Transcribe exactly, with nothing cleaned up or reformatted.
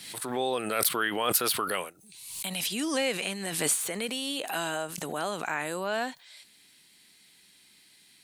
comfortable and that's where he wants us, we're going. And if you live in the vicinity of the Well of Iowa,